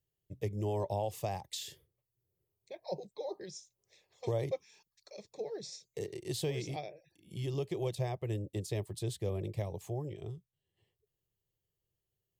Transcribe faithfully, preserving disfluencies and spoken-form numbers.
ignore all facts. Oh, of course. Right? Of course. So of course. You, I... you look at what's happened in, in San Francisco and in California,